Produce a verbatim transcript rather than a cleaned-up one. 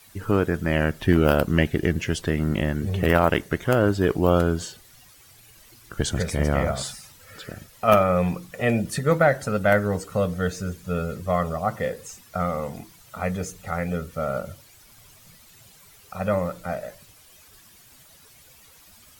hood in there to uh, make it interesting and mm-hmm. chaotic because it was Christmas, Christmas chaos. chaos. That's right. Um, and to go back to the Bad Girls Club versus the Von Rockets, um, I just kind of, uh, I don't, I,